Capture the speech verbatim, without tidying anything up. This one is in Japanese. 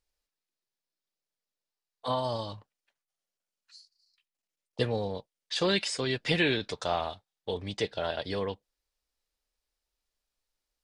ああ、でも、正直そういうペルーとかを見てからヨーロッ